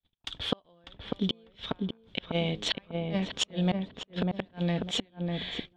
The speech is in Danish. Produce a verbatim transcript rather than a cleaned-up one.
for øje lige fra at tage til med forfatterne til